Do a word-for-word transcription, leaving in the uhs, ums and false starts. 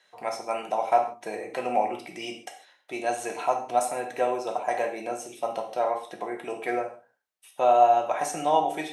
مثلا لو حد جاله مولود جديد بينزل، حد مثلا اتجوز ولا حاجة بينزل، فانت بتعرف تبارك له كده. فبحس ان هو مفيد